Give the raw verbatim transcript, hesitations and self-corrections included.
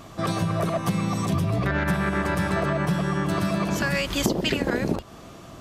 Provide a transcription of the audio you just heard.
So this video